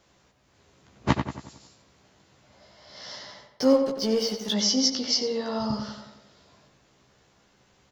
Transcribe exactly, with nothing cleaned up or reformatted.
топ десять российских сериалов